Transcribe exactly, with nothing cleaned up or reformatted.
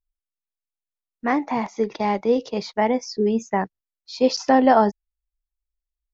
من تحصیل کرده کشور سوئیسم. شش ساله آذری